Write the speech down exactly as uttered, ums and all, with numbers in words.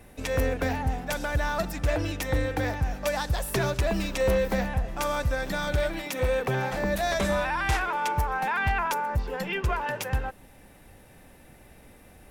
Them man out to get me there, oh yeah, that's how get me there. I want to know let me there,